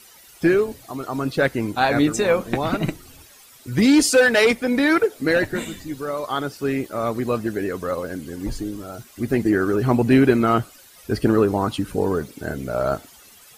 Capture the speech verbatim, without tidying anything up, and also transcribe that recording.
Two. I'm, I'm unchecking. Uh, me too. One. one. The Sir Nathan, dude. Merry Christmas to you, bro. Honestly, uh, we loved your video, bro, and, and we seem uh, we think that you're a really humble dude, and uh, this can really launch you forward. And uh,